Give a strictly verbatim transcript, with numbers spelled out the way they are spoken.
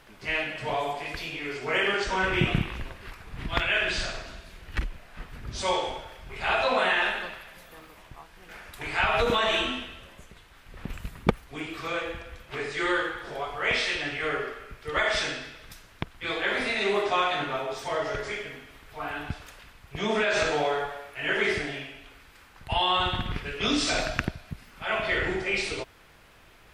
ten, twelve, fifteen years, whatever it's going to be, on another site. So, we have the land, we have the money, we could, with your cooperation and your direction, build everything that we're talking about as far as our treatment plant, new reservoir, and everything on the new site. I don't care who pays for the